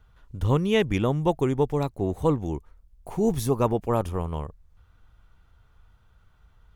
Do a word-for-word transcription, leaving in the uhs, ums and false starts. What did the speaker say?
ধোনীয়ে বিলম্ব কৰিব পৰা কৌশলবোৰ ক্ষোভ জগাব পৰা ধৰণৰ